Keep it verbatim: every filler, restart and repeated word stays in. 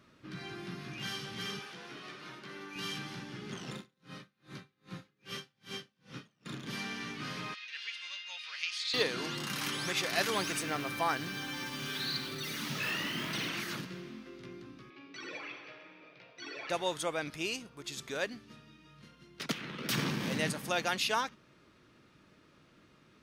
Two, make sure everyone gets in on the fun. Double absorb M P, which is good. And there's a flare gun shot.